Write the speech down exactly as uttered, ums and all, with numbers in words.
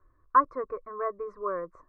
I took it and read these words.